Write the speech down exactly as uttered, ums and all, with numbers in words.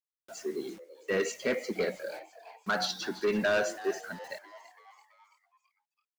city, they escape together, much to Binda's discontent.